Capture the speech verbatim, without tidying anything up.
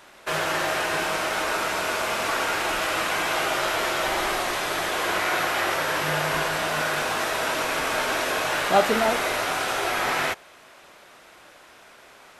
Nothing else?